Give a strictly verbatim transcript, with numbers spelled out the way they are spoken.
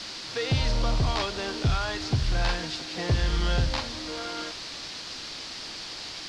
Faced by all the lights and flash camera.